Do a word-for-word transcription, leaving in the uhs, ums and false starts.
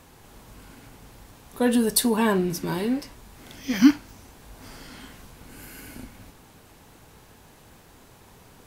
Gotta do the two hands, mind? Yeah.